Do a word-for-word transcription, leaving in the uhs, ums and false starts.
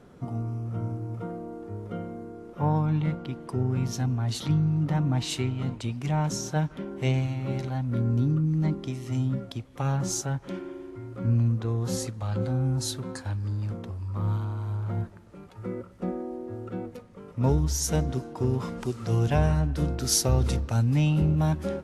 Olha que coisa mais linda, mais cheia de graça, ela, menina que vem, que passa, num doce balanço, caminho do mar. Moça do corpo dourado do sol de Ipanema,